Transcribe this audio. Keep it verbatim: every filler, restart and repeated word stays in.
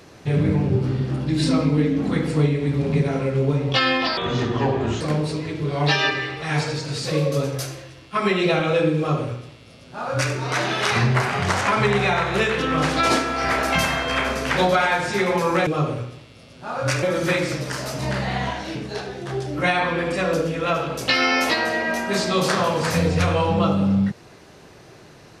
And we're gonna do something really quick for you. We're gonna get out of the way. So some people already asked us to sing, but how many got a living mother? How many got a living mother? Go by and see her on a regular mother. Every basis. Grab them and tell them you love them. This little song says, "Hello, Mother."